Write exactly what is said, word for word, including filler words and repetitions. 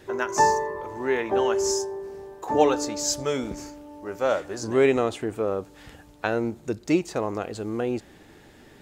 And that's a really nice, quality, smooth reverb, isn't it? Really nice reverb. And the detail on that is amazing.